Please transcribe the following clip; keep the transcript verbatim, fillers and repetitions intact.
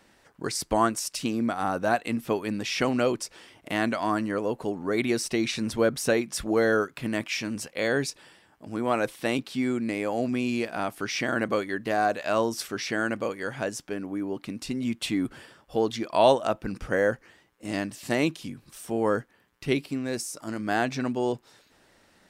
response team. Uh, that info in the show notes and on your local radio station's websites where Connections airs. We want to thank you, Naomi, uh, for sharing about your dad, Els, for sharing about your husband. We will continue to hold you all up in prayer, and thank you for taking this unimaginable